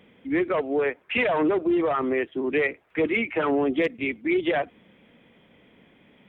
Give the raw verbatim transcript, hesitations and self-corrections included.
ရွေးကောက်ပွဲဖြစ်အောင်လုပ်ပေးပါမယ်ဆိုတဲ့ကတိခံဝန်ချက်တွေပေးကြ